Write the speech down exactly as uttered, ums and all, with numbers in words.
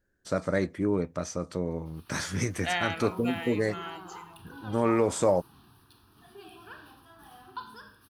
Saprei più, è passato talmente Eh tanto vabbè, tempo che immagino. non lo so.